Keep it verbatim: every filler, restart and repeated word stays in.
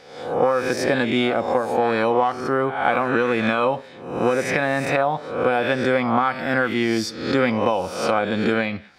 or if it's going to be a portfolio walkthrough. I don't really know what it's going to entail, but I've been doing mock interviews doing both. So I've been doing